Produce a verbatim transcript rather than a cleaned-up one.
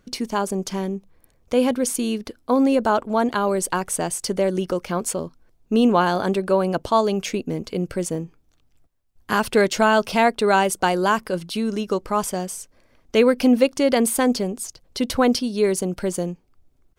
two thousand ten, they had received only about one hour's access to their legal counsel, meanwhile undergoing appalling treatment in prison. After a trial characterized by lack of due legal process, they were convicted and sentenced to twenty years in prison.